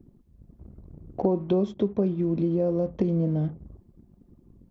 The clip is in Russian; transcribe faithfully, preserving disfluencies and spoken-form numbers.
Код доступа Юлия Латынина.